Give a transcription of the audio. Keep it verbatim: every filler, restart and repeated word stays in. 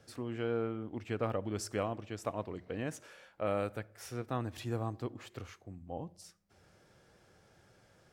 že určitě ta hra bude skvělá, protože stála tolik peněz, tak se zeptám, nepřijde vám to už trošku moc?